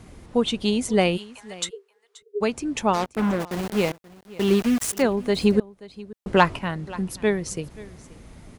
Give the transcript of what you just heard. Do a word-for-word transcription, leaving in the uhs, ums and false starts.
Portuguese lay waiting trial for more than a year, believing still that he was a Black Hand conspiracy.